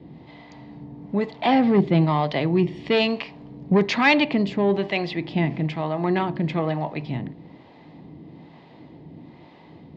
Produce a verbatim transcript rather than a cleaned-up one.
with everything all day. We think we're trying to control the things we can't control, and we're not controlling what we can.